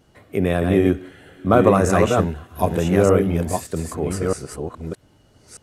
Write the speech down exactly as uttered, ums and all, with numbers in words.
in our new mobilisation of the neuroimmune system courses.